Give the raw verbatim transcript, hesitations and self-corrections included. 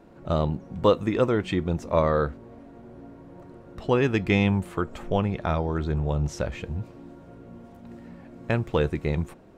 Um, but the other achievements are play the game for twenty hours in one session, and play the game